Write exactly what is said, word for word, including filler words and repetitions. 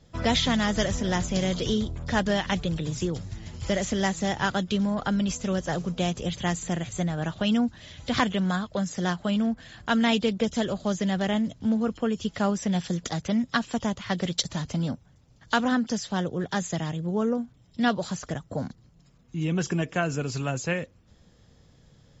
ጋሻና ዘርእስላሴ ረድኢ ካብ ዓዲ እንግሊዝ እዩ ዘርእስላሴ ኣቀዲሙ ኣብ ሚኒስትሪ ወፃኢ ጉዳያት ኤርትራ ዝሰርሕ ዝነበረ ኮይኑ ድሓር ድማ ቆንስላ ኮይኑ ኣብ ናይ ደገ ተልእኾ ዝነበረን ምሁር ፖለቲካዊ ስነ ፍልጠትን ኣፈታትሓ ግርጭታትን እዩ አብርሃም ተስፋልኡል ኣዘራሪብዎሎ ናብኡ ኸስክረኩም የመስግነካ ዘርእስላሴ